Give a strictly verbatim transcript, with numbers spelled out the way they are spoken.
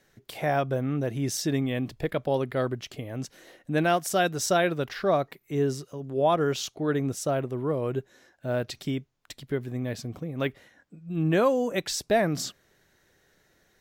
cabin that he's sitting in to pick up all the garbage cans. And then outside the side of the truck is water squirting the side of the road uh, to keep to keep everything nice and clean. Like, no expense